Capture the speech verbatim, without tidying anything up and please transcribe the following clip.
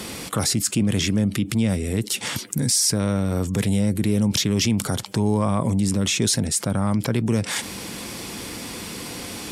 klasickým režimem pípni a jeď. S, v Brně, kdy jenom přiložím kartu a o nic dalšího se nestarám. Tady bude